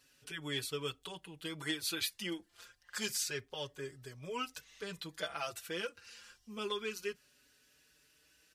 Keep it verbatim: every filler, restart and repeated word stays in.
Trebuie să văd totul, trebuie să știu cât se poate de mult, pentru că altfel mă lovesc de